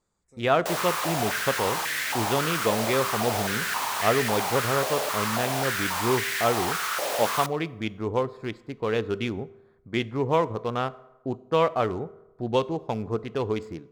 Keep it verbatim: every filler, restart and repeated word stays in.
ইয়াৰ পিছত ই মুখ্যতঃ উজনি গংগেয় সমভূমি আৰু মধ্য ভাৰতত অন্যান্য বিদ্ৰোহ আৰু অসামৰিক বিদ্ৰোহৰ সৃষ্টি কৰে যদিও বিদ্ৰোহৰ ঘটনা উত্তৰ আৰু পূবতো সংঘটিত হৈছিল।